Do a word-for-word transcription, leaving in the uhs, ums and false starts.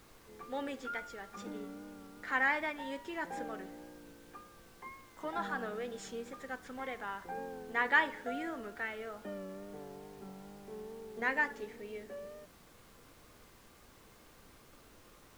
もみじたちは散り、枯枝に雪が積もる。木の葉の上に新雪が積もれば、長い冬を迎えよう。長き冬。